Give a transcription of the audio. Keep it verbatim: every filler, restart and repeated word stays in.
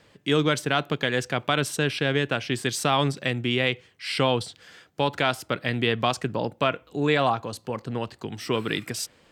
Ilgvars ir atpakaļ, es kā parasti sēžu šajā vietā. Šis ir Sounds N B A šovs, podkāsts par N B A basketbolu, par lielāko sporta notikumu šobrīd, kas